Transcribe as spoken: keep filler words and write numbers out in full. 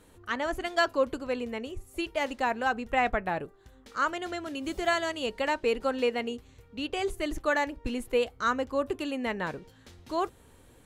అనవసరంగా కోర్టుకు వెళ్లిందని సిట్ అధికారులు అభిప్రాయపడ్డారు. ఆమెను మేము నిందితురాలు అని ఎక్కడా పేర్కొనలేదని, డీటెయిల్స్ తెలుసుకోవడానికి పిలిస్తే ఆమె కోర్టుకెళ్లిందన్నారు. కోర్టు